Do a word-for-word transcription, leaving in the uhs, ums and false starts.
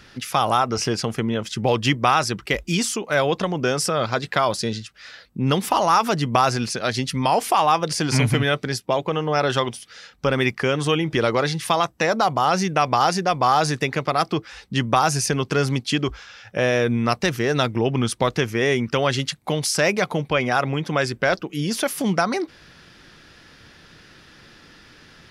de falar da seleção feminina de futebol de base, porque isso é outra mudança radical, assim, a gente não falava de base, a gente mal falava de seleção uhum. feminina principal quando não era Jogos Pan-Americanos ou Olimpíada. Agora a gente fala até da base, da base, da base, tem campeonato de base sendo transmitido é, na T V, na Globo, no Sport T V, então a gente consegue acompanhar muito mais de perto, e isso é fundamental.